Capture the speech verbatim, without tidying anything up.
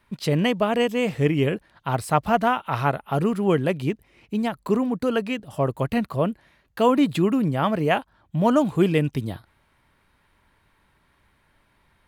ᱪᱮᱱᱱᱟᱭ ᱵᱟᱦᱨᱮ ᱨᱮ ᱦᱟᱹᱨᱭᱟᱹᱲ ᱟᱨ ᱥᱟᱯᱷᱟ ᱫᱟᱜ ᱟᱦᱟᱨ ᱟᱹᱨᱩ ᱨᱩᱣᱟᱹᱲ ᱞᱟᱹᱜᱤᱫ ᱤᱧᱟᱹᱜ ᱠᱩᱨᱩᱢᱩᱴᱩ ᱞᱟᱹᱜᱤᱫ ᱦᱚᱲ ᱠᱚᱴᱷᱮᱱ ᱠᱷᱚᱱ ᱠᱟᱹᱣᱰᱤ ᱡᱩᱲᱩ ᱧᱟᱢ ᱨᱮᱭᱟᱜ ᱢᱚᱞᱚᱝ ᱦᱩᱭ ᱞᱮᱱ ᱛᱤᱧᱟᱹ ᱾